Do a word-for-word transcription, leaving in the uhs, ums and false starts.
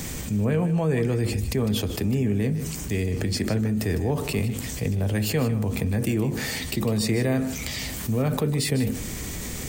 nuevos modelos de gestión sostenible, de, principalmente de bosque en la región, bosques nativos, que considera nuevas condiciones